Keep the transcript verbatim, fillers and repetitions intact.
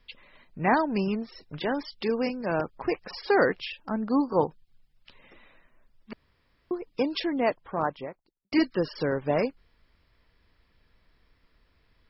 now means just doing a quick search on Google. The Internet Project did the survey